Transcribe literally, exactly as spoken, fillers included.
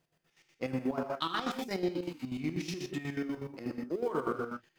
And what I think you should do in order